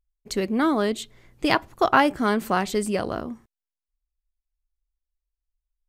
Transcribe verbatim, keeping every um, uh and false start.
To acknowledge, the applicable icon flashes yellow.